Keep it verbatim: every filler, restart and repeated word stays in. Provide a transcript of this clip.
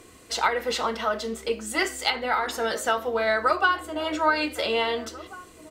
Artificial intelligence exists, and there are some self-aware robots and androids and